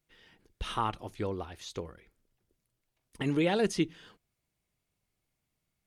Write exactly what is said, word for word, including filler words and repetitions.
part of your life story. In reality,